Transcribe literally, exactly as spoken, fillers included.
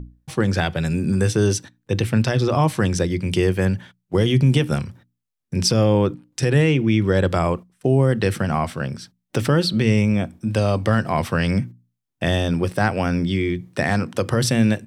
offerings happen. And this is the different types of offerings that you can give and where you can give them. And so today we read about four different offerings. The first being the burnt offering. And with that one, you the the person